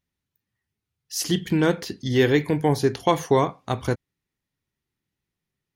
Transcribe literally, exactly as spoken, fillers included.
Slipknot y est récompensé trois fois après